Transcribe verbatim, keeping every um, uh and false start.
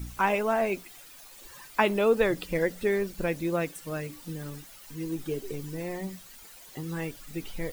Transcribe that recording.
I like, I know their characters, but I do like to like, you know, really get in there. And like the char-